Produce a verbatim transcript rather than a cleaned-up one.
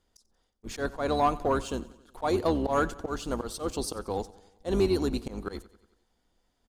We share quite a long portion, quite a large portion of our social circles, and immediately became great